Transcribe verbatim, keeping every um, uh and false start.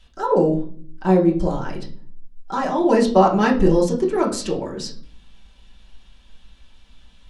"Oh," I replied, "I always bought my pills at the drugstores."